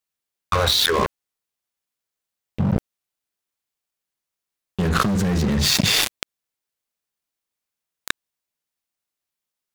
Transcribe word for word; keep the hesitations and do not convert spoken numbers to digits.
話は関西人やし